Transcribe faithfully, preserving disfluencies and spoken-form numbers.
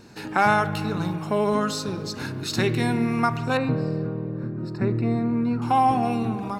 Out killing horses. Who's taking my place? Who's taking you home, my